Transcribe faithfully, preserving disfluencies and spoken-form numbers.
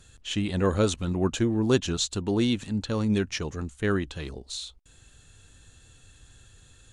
She and her husband were too religious to believe in telling their children fairy tales.